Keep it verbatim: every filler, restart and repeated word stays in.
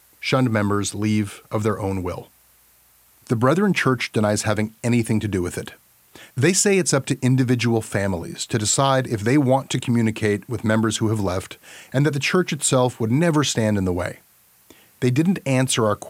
shunned members leave of their own will. The Brethren Church denies having anything to do with it. They say it's up to individual families to decide if they want to communicate with members who have left, and that the church itself would never stand in the way. They didn't answer our